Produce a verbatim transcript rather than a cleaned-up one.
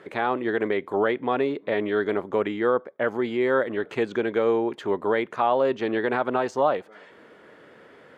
account, you're going to make great money, and you're going to go to Europe every year, and your kid's going to go to a great college, and you're going to have a nice life.